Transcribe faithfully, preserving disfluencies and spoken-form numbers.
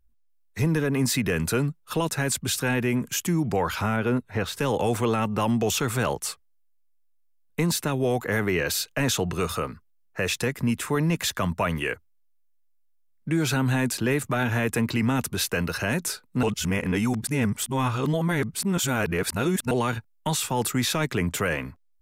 Hinder en incidenten, gladheidsbestrijding, stuwborgharen, herstel overlaaddam Bosserveld. Instawalk R W S IJsselbrugge. Hashtag niet voor niks campagne. Duurzaamheid, leefbaarheid en klimaatbestendigheid. Asphalt recycling train.